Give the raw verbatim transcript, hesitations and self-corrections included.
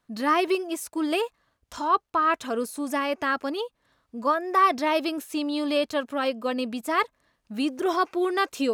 Driving स्कुलले थप पाठहरू सुझाए तापनि गन्दा ड्राइभिङ सिम्युलेटर प्रयोग गर्ने विचार विद्रोहपूर्ण थियो।